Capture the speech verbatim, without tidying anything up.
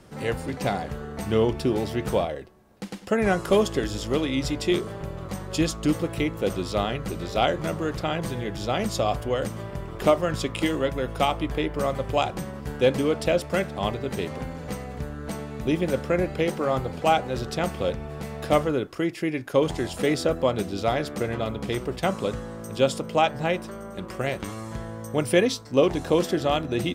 every time. No tools required. Printing on coasters is really easy too. Just duplicate the design the desired number of times in your design software, cover and secure regular copy paper on the platen, then do a test print onto the paper. Leaving the printed paper on the platen as a template, cover the pre-treated coasters face up on the designs printed on the paper template, adjust the platen height, and print. When finished, load the coasters onto the heat